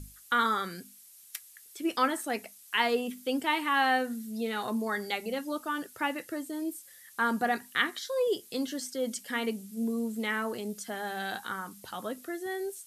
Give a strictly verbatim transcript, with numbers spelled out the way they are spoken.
Um, to be honest, like, I think I have, you know, a more negative look on private prisons, um, but I'm actually interested to kind of move now into um, public prisons.